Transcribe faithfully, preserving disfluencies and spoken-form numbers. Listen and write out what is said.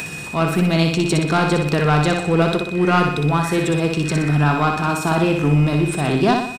और फिर मैंने किचन का जब दरवाज़ा खोला तो पूरा धुआं से जो है किचन भरा हुआ था, सारे रूम में भी फैल गया।